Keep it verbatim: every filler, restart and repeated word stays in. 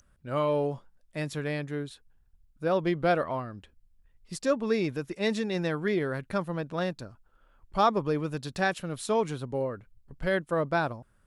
"No," answered Andrews. "They'll be better armed." He still believed that the engine in their rear had come from Atlanta, probably with a detachment of soldiers aboard, prepared for a battle.